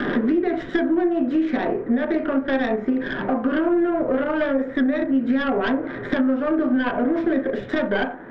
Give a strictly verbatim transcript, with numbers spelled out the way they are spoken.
Widać szczególnie dzisiaj na tej konferencji ogromną rolę synergii działań samorządów na różnych szczeblach